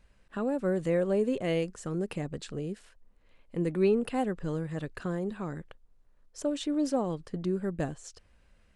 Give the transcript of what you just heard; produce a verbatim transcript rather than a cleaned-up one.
However, there lay the eggs on the cabbage leaf, and the green caterpillar had a kind heart, so she resolved to do her best.